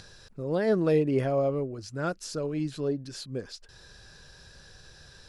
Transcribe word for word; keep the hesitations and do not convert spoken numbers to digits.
The landlady, however, was not so easily dismissed.